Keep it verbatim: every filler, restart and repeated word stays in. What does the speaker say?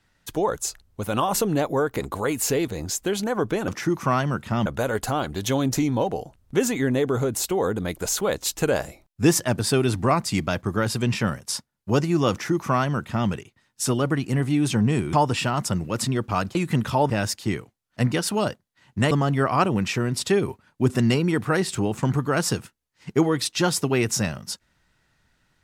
Sports. With an awesome network and great savings, there's never been a true crime or comedy a better time to join T-Mobile. Visit your neighborhood store to make the switch today. This episode is brought to you by Progressive Insurance. Whether you love true crime or comedy, celebrity interviews or news, call the shots on what's in your podcast. You can call Ask Q. And guess what? Now them on your auto insurance too, with the Name Your Price tool from Progressive. It works just the way it sounds.